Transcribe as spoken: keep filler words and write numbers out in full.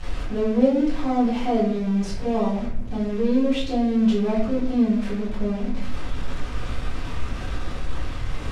The wind hauled ahead during the squall, and we were standing directly in for the point.